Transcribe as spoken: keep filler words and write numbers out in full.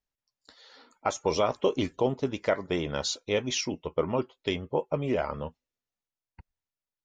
Ha sposato il conte di Cardenas e ha vissuto per molto tempo a Milano.